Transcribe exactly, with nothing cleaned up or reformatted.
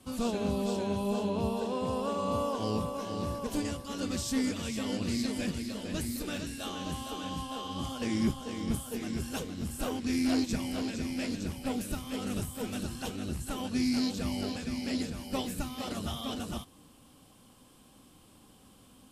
فوت يا قلب الشيء عيوني بسم الله بسم الله سوقي جومي كوثر بسم الله سوقي جومي كوثر